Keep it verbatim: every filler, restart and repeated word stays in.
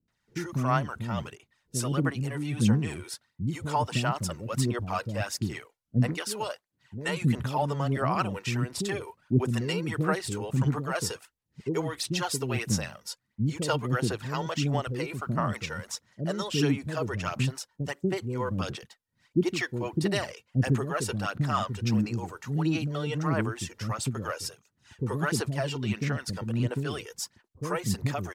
True crime or comedy, celebrity interviews or news, you call the shots on what's in your podcast queue. And guess what? Now you can call them on your auto insurance too with the Name Your Price tool from Progressive. It works just the way it sounds. You tell Progressive how much you want to pay for car insurance, and they'll show you coverage options that fit your budget. Get your quote today at Progressive dot com to join the over twenty-eight million drivers who trust Progressive. Progressive Casualty Insurance Company and Affiliates. Price and coverage